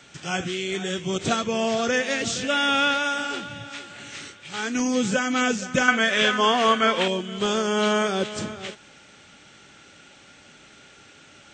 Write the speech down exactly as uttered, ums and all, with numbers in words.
قبیله و تبار عشقم هنوزم از دم امام امت